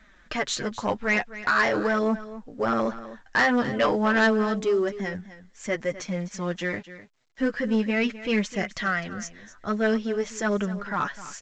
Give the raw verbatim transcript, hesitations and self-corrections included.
catch the culprit, I will, well, I don't know what I will do with him," said the tin soldier, who could be very fierce at times, although he was seldom cross.